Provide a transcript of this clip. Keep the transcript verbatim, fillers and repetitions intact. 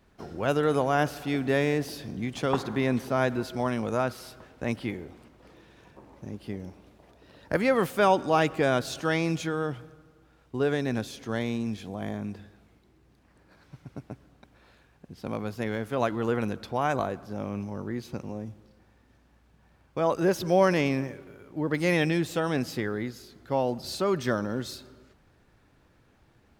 The weather of the last few days, and you chose to be inside this morning with us. Thank you. Thank you. Have you ever felt like a stranger living in a strange land? And some of us think, I feel like we're living in the Twilight Zone more recently. Well, this morning, we're beginning a new sermon series called Sojourners.